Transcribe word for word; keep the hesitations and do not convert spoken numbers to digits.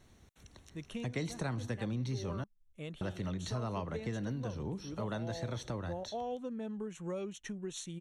Aquells trams de camins i zones de finalitzada l'obra queden en desús hauran de ser restaurats.